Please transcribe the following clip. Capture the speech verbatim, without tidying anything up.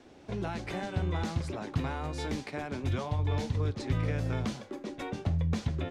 Like cat and mouse, like mouse and cat and dog all put together.